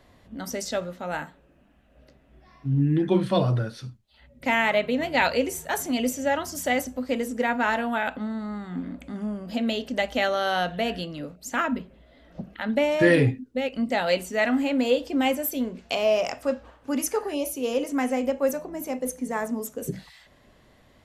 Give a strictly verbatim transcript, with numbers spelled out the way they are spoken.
Não sei se já ouviu falar. Nunca ouvi falar dessa. Cara, é bem legal. Eles, assim, eles fizeram sucesso porque eles gravaram a- um, um remake daquela Begging You, sabe? I'm begging, Sei. beg- Então, eles fizeram um remake, mas assim, é, foi por isso que eu conheci eles, mas aí depois eu comecei a pesquisar as músicas